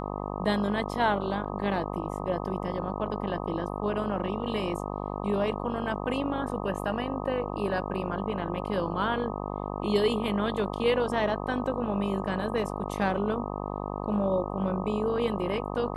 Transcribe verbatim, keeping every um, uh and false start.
dando una charla gratis, gratuita. Yo me acuerdo que las filas fueron horribles. Yo iba a ir con una prima supuestamente y la prima al final me quedó mal y yo dije no, yo quiero, o sea, era tanto como mis ganas de escucharlo como, como en vivo y en directo